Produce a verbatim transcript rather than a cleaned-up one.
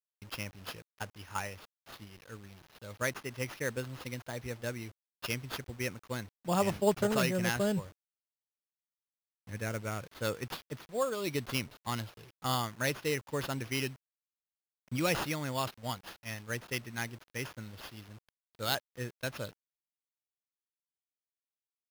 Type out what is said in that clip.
championship at the highest seed arena. So if Wright State takes care of business against I P F W, championship will be at McLean. We'll have a full tournament here in McLean. No doubt about it. So it's it's four really good teams, honestly. Um, Wright State, of course, undefeated. U I C only lost once, and Wright State did not get to face them this season. So that is, that's a